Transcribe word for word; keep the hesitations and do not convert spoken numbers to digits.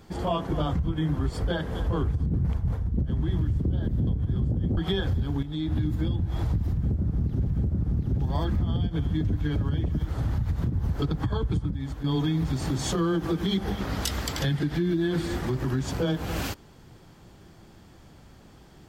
Talk about putting respect first, and we respect Oakdale. Forget that we need new buildings for our time and future generations. But the purpose of these buildings is to serve the people, and to do this with the respect